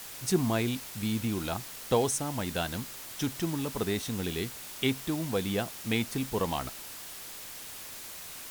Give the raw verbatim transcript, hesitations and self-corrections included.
അഞ്ച് മൈൽ വീതിയുള്ള ടോസ മൈതാനം ചുറ്റുമുള്ള പ്രദേശങ്ങളിലെ ഏറ്റവും വലിയ മേച്ചിൽപ്പുറമാണ്.